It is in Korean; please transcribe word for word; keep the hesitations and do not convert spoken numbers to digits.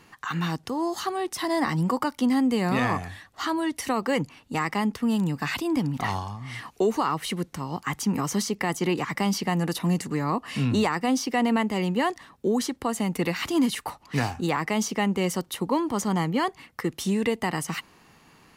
아마도 화물차는 아닌 것 같긴 한데요. 예. 화물 트럭은 야간 통행료가 할인됩니다. 아. 오후 아홉 시부터 아침 여섯 시까지를 야간 시간으로 정해두고요. 음. 이 야간 시간에만 달리면 오십 퍼센트를 할인해주고 네. 이 야간 시간대에서 조금 벗어나면 그 비율에 따라서